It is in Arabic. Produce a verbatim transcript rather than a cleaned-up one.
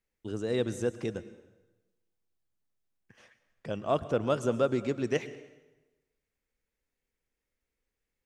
الغذائيه بالذات كده. كان اكتر مخزن بقى بيجيب لي ضحك